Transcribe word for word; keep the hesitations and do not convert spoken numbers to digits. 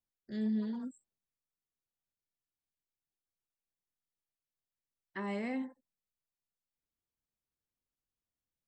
Uhum. Ah, é?